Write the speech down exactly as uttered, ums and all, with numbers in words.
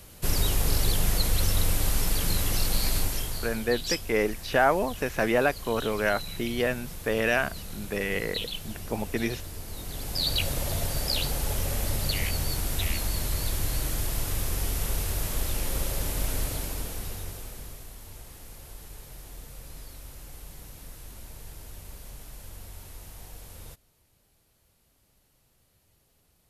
Sorprendente que el chavo se sabía la coreografía entera de, como que dices,